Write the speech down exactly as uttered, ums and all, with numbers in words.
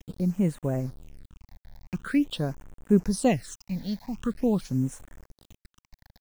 in his way, a creature who possessed in equal proportions